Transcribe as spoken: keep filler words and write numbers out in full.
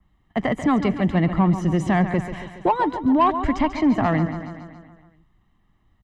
It's no different when it comes to the circus. What, what protections are in